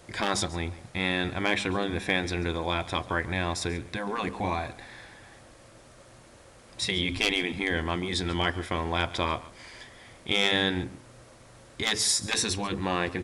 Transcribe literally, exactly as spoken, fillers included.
constantly, and I'm actually running the fans under the laptop right now, so they're really quiet. See, you can't even hear them. I'm using the microphone laptop, and it's this is what my